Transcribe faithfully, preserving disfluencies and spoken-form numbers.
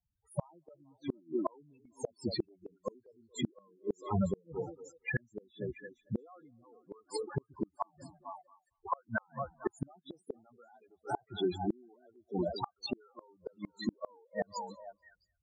five W two O may be substituted when O W two O is unavailable. Translation. They already know it works perfectly fine. Part nine. It's not just the number additive packages rule everything at top tier O W two O and O M.